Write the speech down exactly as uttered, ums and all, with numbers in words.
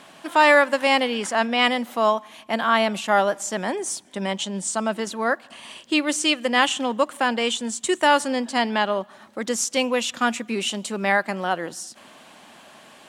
Fire of the Vanities, A Man in Full, and I Am Charlotte Simmons, to mention some of his work. He received the National Book Foundation's two thousand ten Medal for Distinguished Contribution to American Letters.